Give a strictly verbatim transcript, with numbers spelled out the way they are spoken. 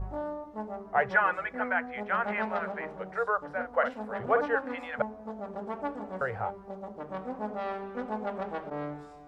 All right, John, let me come back to you. John Hamlin on Facebook. Drew Burke has a question for you. What's your opinion about... Very hot.